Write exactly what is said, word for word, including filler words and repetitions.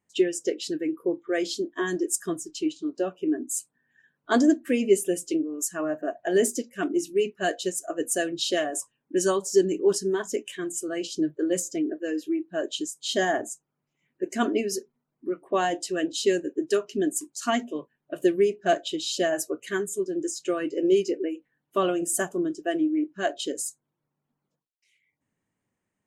jurisdiction of incorporation and its constitutional documents. Under the previous listing rules, however, a listed company's repurchase of its own shares resulted in the automatic cancellation of the listing of those repurchased shares. The company was required to ensure that the documents of title of the repurchased shares were cancelled and destroyed immediately following settlement of any repurchase.